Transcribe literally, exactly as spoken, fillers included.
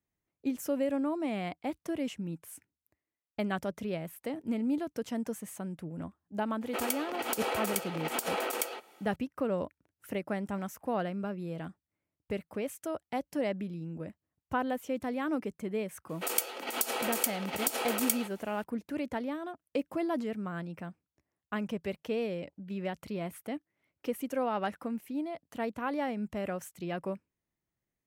Il suo vero nome è Ettore Schmitz. È nato a Trieste nel milleottocentosessantuno, da madre italiana e padre tedesco. Da piccolo frequenta una scuola in Baviera. Per questo Ettore è bilingue, parla sia italiano che tedesco. Da sempre è diviso tra la cultura italiana e quella germanica, anche perché vive a Trieste, che si trovava al confine tra Italia e Impero austriaco.